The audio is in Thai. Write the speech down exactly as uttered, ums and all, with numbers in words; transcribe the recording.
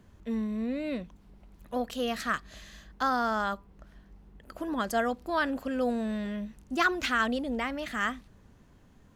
อืมโอเคค่ะเอ่อคุณหมอจะรบกวนคุณลุงย่ำเท้านิดหนึ่งได้ไหมคะ